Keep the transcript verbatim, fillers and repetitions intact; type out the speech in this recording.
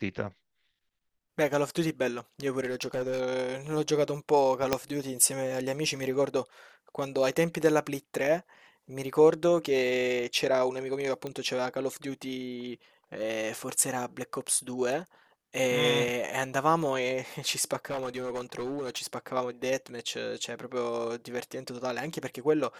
partita. Beh, Call of Duty è bello, io pure l'ho giocato, l'ho giocato un po' Call of Duty insieme agli amici, mi ricordo quando ai tempi della Play tre, mi ricordo che c'era un amico mio che appunto c'aveva Call of Duty, eh, forse era Black Ops due, Mm, e, e andavamo e ci spaccavamo di uno contro uno, ci spaccavamo di deathmatch, cioè proprio divertimento totale, anche perché quello